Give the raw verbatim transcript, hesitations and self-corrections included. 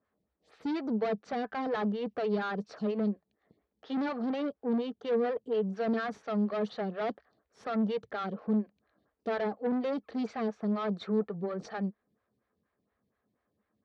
Seed बच्चाका लागि तयार छैनन् किनभने उनी केवल एकजना सङ्घर्षरत सङ्गीतकार हुन्, तर उनले त्रिसासँग झुट बोल्छन्।